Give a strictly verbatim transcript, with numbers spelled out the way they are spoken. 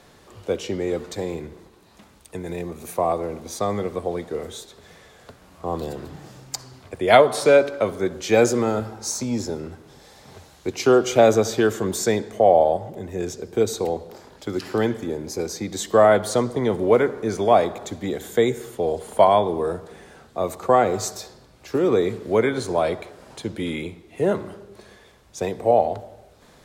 that she may obtain. In the name of the Father, and of the Son, and of the Holy Ghost. Amen. At the outset of the Jesima season, the church has us hear from Saint Paul in his epistle to the Corinthians as he describes something of what it is like to be a faithful follower of Christ, truly what it is like to be him, Saint Paul.